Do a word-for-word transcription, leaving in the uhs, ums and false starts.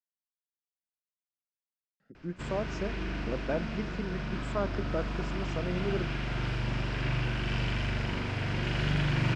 üç saatse ya ben bir filmin üç saatlik dakikasını sana yemin ederim